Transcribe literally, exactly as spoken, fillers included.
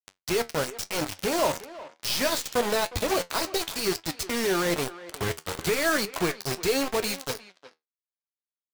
difference in him just from that point. I think he is deteriorating very quickly. Dean, what do you think?